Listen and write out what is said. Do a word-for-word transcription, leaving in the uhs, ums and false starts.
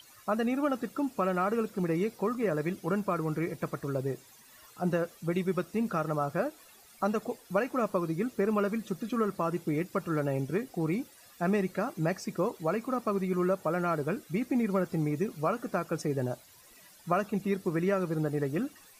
அந்த நிறுவனத்திற்கும் பல நாடுகளுக்கும் இடையே கொள்கை அளவில் உடன்பாடு ஒன்று எட்டப்பட்டுள்ளது. அந்த வெடி விபத்தின் காரணமாக அந்த வளைகுடா பகுதியில் பெருமளவில் சுற்றுச்சூழல் பாதிப்பு ஏற்பட்டுள்ளன என்று கூறி அமெரிக்கா, மெக்சிகோ, வளைகுடா பகுதியில் உள்ள பல நாடுகள் பிபி நிறுவனத்தின் மீது வழக்கு தாக்கல் செய்தன. வழக்கின் தீர்ப்பு வெளியாகவிருந்த நிலையில்